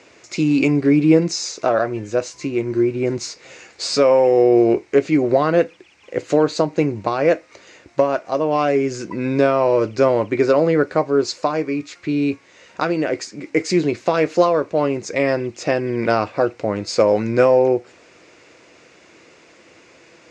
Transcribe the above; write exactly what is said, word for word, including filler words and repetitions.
tea ingredients, or I mean zesty ingredients. So if you want it for something, buy it. But otherwise, no, don't, because it only recovers five H P. I mean, ex excuse me, five flower points and ten uh, heart points. So no.